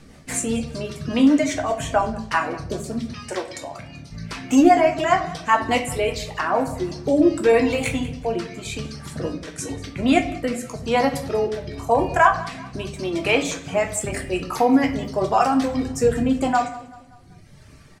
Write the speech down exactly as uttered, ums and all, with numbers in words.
Sie mit Mindestabstand auch auf dem Trottoir. Diese Regel hat nicht zuletzt auch für ungewöhnliche politische Fronten gesorgt. Wir diskutieren Pro und Contra mit meinen Gästen. Herzlich willkommen, Nicole Barandun, Zürcher Miteinander.